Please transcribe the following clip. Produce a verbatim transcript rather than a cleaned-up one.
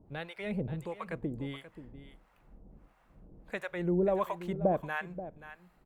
นานี้ก็ยังเห็นทำตัวปกติดีใครจะไปรู้แล้วว่าเขาคิดแบบนั้น